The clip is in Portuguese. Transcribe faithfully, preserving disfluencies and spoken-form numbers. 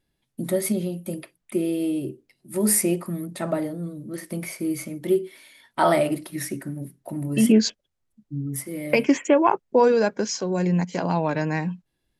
Então, assim, a gente tem que ter você como trabalhando, você tem que ser sempre alegre, que eu sei como, como você, Isso. você Tem é. que ser o apoio da pessoa ali naquela hora, né?